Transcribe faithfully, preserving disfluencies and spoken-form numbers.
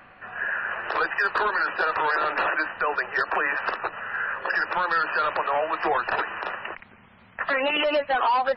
Let's get a perimeter set up around this building here, please. Let's get a perimeter set up on all the doors, please. Are you going to get them all the